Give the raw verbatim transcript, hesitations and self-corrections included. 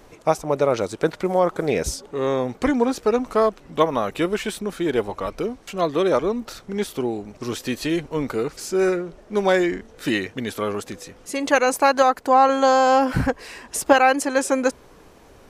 Asta mă deranjează. Pentru prima oară când ies. În primul rând sperăm ca doamna Kövesi să nu fie revocată și în al doilea rând ministrul Justiției încă să nu mai fie ministrul al Justiției. Sincer, în stadiul actual speranțele sunt de